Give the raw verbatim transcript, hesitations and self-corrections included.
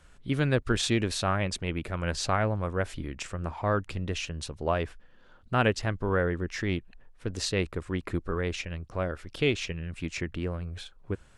Even the pursuit of science may become an asylum of refuge from the hard conditions of life, not a temporary retreat for the sake of recuperation and clarification in future dealings with